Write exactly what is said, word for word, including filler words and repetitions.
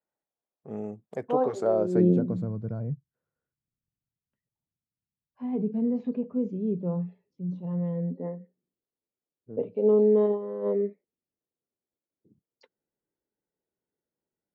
Mh. E tu Poi cosa sai già cosa voterai? Eh, dipende su che quesito, sinceramente. Mh. Perché non